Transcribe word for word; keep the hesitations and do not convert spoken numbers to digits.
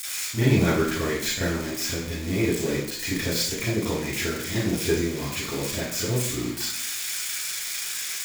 Many laboratory experiments have been made of late to test the chemical nature and the physiological effects of foods.